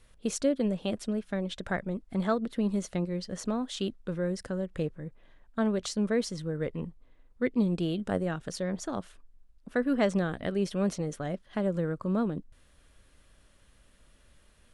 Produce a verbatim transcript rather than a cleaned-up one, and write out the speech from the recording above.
He stood in the handsomely furnished apartment and held between his fingers a small sheet of rose-colored paper, on which some verses were written, written indeed by the officer himself, for who has not, at least once in his life, had a lyrical moment?